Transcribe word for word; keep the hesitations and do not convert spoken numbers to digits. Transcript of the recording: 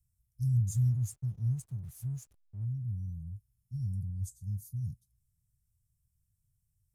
Alexander spent most of the First World War on the Western Front.